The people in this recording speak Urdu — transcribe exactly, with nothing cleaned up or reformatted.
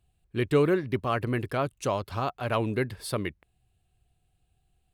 لٹورل ڈیپارٹمنٹ کا چوتھا اراونڈڈ سمٹ